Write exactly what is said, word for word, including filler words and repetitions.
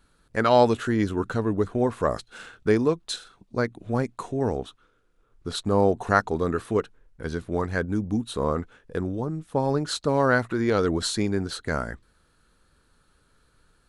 and all the trees were covered with hoarfrost. They looked like white corals. The snow crackled underfoot as if one had new boots on, and one falling star after the other was seen in the sky.